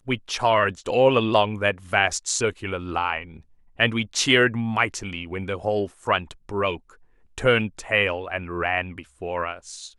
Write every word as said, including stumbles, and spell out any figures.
We charged all along that vast circular line, and we cheered mightily when the whole front broke, turned tail, and ran before us.